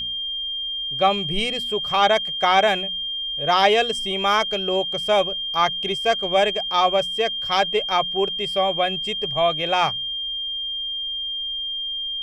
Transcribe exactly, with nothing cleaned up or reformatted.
गम्भीर सुखाड़क कारण रायलसीमाक लोकसभ आ कृषक वर्ग आवश्यक खाद्य आपूर्तिसँ वञ्चित भऽ गेलाह।